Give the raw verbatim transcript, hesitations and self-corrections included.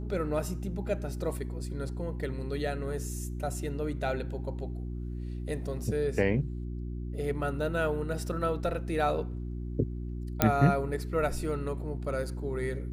pero no así tipo catastrófico, sino es como que el mundo ya no está siendo habitable poco a poco. Entonces okay. eh, mandan a un astronauta retirado a uh-huh. una exploración, ¿no? Como para descubrir